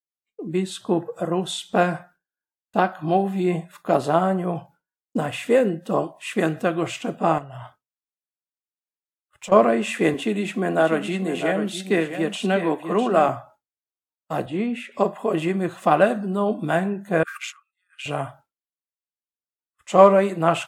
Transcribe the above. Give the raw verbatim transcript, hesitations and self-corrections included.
Biskup Ruspe tak mówi w kazaniu na święto świętego Szczepana. Wczoraj święciliśmy narodziny ziemskie wiecznego króla, a dziś obchodzimy chwalebną mękę żołnierza. Wczoraj nasz